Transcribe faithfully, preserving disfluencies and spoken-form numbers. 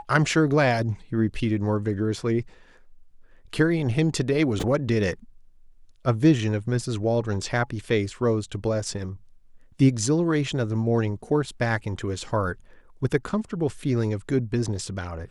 I'm sure glad, he repeated more vigorously. Carrying him today was what did it. A vision of Missus Waldron's happy face rose to bless him. The exhilaration of the morning coursed back into his heart, with a comfortable feeling of good business about it.